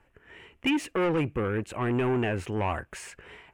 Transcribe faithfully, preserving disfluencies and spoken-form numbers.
These early birds are known as larks,